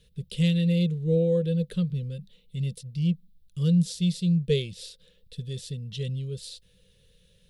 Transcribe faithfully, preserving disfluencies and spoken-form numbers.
The cannonade roared an accompaniment in its deep, unceasing bass to this ingenuous